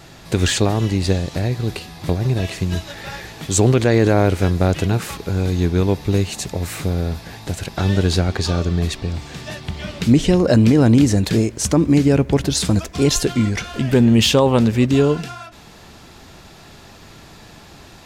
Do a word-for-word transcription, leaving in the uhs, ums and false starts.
te verslaan die zij eigenlijk belangrijk vinden. Zonder dat je daar van buitenaf uh, je wil oplegt of uh, dat er andere zaken zouden meespelen. Michel en Melanie zijn twee Stand.media-reporters van het eerste uur. Ik ben Michel van de video.